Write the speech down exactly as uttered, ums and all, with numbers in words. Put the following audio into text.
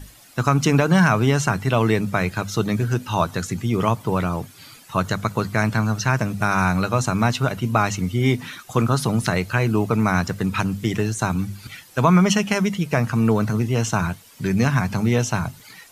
แต่ความจริงแล้วเนื้อหาวิทยาศาสตร์ที่เราเรียนไปครับส่วนหนึ่งก็คือถอดจากสิ่งที่อยู่รอบตัวเราถอดจากปรากฏการณ์ทางธรรมชาติต่างๆแล้วก็สามารถช่วยอธิบายสิ่งที่คนเขาสงสัยใคร่รู้กันมาจะเป็นพันปีเลยซ้ำแต่ว่ามันไม่ใช่แค่วิธีการคำนวณทางวิทยาศาสตร์หรือเนื้อหาทางวิทยาศาสตร์